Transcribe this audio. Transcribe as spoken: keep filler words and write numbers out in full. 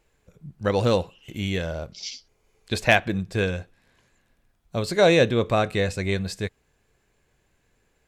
Rebel Hill. He uh, just happened to. I was like, oh yeah, do a podcast. I gave him the stick.